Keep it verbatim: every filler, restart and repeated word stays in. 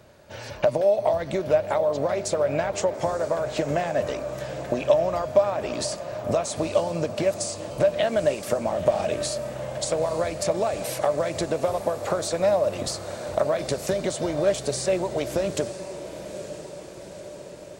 have all argued that our rights are a natural part of our humanity. We own our bodies, thus we own the gifts that emanate from our bodies. So our right to life, our right to develop our personalities, our right to think as we wish, to say what we think, to